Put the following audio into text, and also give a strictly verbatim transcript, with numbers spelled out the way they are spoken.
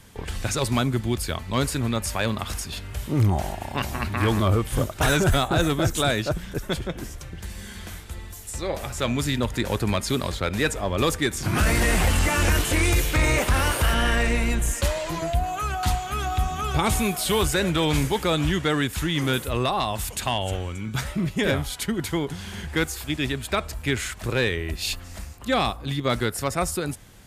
Das ist aus meinem Geburtsjahr, neunzehnhundertzweiundachtzig. Oh, junger Hüpfer. Alles klar, also bis gleich. Tschüss. So, ach, da muss ich noch die Automation ausschalten. Jetzt aber, los geht's. Meine Hit-Garantie B H eins. Passend zur Sendung Booker Newberry drei mit Love Town. Bei mir ja. im Studio Götz Friedrich im Stadtgespräch. Ja, lieber Götz, was hast du in